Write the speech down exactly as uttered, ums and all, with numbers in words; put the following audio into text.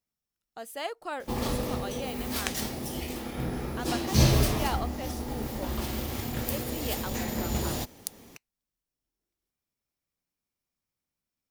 Ɔsɛe kɔr nso ma ɔyɛɛ ne maame. Abakɔsɛm bi a ɔpɛ sukuu kɔ. Esi yɛ akɔnkɔnfa.